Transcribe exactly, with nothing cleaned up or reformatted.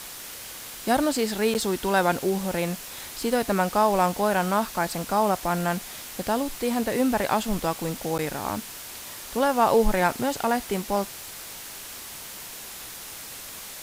Jarno siis riisui tulevan uhrin, sitoi tämän kaulaan koiran nahkaisen kaulapannan ja talutti häntä ympäri asuntoa kuin koiraa. Tulevaa uhria myös alettiin polt...